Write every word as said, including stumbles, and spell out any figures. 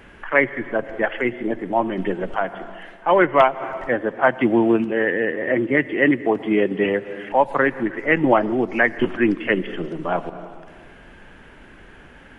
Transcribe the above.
crisis that they are facing at the moment as a party. However, as a party, we will uh, engage anybody and uh, cooperate with anyone who would like to bring change to Zimbabwe.